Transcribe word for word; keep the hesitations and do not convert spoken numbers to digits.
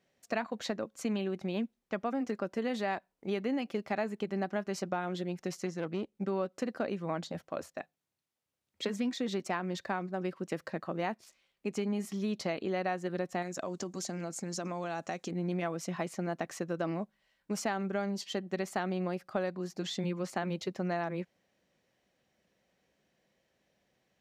strachu przed obcymi ludźmi, to powiem tylko tyle, że jedyne kilka razy, kiedy naprawdę się bałam, że mi ktoś coś zrobi, było tylko i wyłącznie w Polsce. Przez większość życia mieszkałam w Nowej Hucie w Krakowie, gdzie nie zliczę, ile razy wracając autobusem nocnym za mało lata, kiedy nie miało się hajsu na taksy do domu, musiałam bronić przed dresami moich kolegów z dłuższymi włosami czy tunelami.